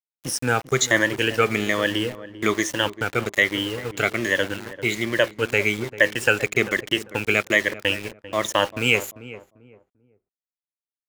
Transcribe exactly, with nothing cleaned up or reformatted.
इसमें आपको छह महीने के लिए जॉब मिलने वाली है। लोकेशन आपको यहाँ पे बताई गई है उत्तराखंड देहरादून में। एज लिमिट आपको बताई गई है पैंतीस साल तक के बढ़ती इस फॉर्म के लिए अप्लाई कर पाएंगे और साथ में